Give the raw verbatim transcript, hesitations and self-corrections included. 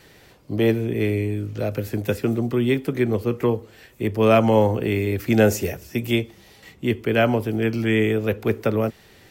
ver eh, la presentación de un proyecto que nosotros eh, podamos eh, financiar. Así que y esperamos tenerle respuesta lo antes.